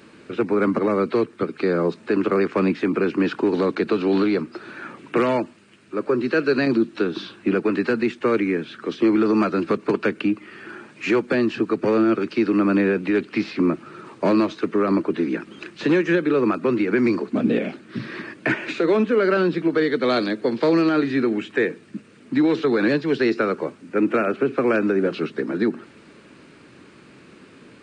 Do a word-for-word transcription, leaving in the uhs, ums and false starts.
No sé, podrem parlar de tot, perquè el temps radiofònic sempre és més curt del que tots voldríem. Però la quantitat d'anècdotes i la quantitat d'històries que el senyor Viladomat ens pot portar aquí, jo penso que poden enriquir d'una manera directíssima el nostre programa quotidià. Senyor Josep Viladomat, bon dia, benvingut. Bon dia. Segons la gran enciclopèdia catalana, quan fa una anàlisi de vostè, diu el següent, aviam si vostè hi està d'acord. D'entrada, després parlarem de diversos temes. Diu: